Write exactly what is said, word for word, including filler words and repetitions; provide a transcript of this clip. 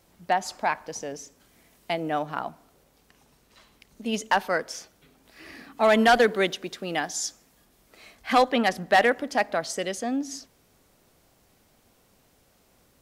best practices, and know-how. These efforts are another bridge between us, helping us better protect our citizens